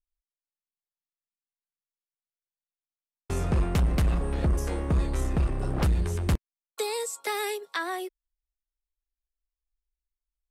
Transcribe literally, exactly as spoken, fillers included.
This time I